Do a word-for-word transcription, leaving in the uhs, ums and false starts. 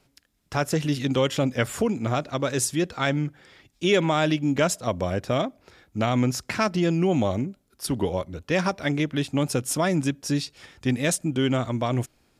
tatsächlich in Deutschland erfunden hat, aber es wird einem ehemaligen Gastarbeiter namens Kadir Nurman zugeordnet. Der hat angeblich neunzehnhundertzweiundsiebzig den ersten Döner am Bahnhof